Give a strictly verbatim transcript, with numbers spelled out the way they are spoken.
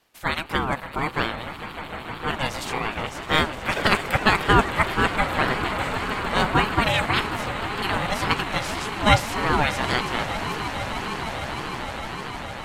Frank Power, Barbie. One of those is true, I guess. Um, uh, why, why do you rant? You know, this, I think this is less hours of that.